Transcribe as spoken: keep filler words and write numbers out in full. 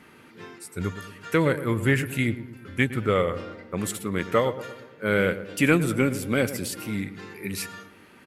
Entendeu? Então, eu vejo que dentro da, da música instrumental, é, tirando os grandes mestres, que eles